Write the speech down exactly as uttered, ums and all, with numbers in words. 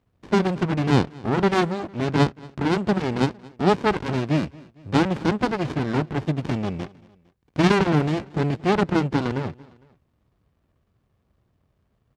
ఉపయోగించబడిన ఓడరేవు లేదా ప్రాంతమైన ఓఫర్ అనేది దాని సంపద విషయంలో ప్రసిద్ధి చెందింది. కేరళలోని కొన్ని తీర ప్రాంతాలను